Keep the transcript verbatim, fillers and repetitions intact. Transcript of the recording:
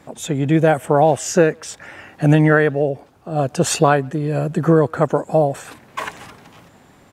So you do that for all six, and then you're able uh, to slide the, uh, the grill cover off.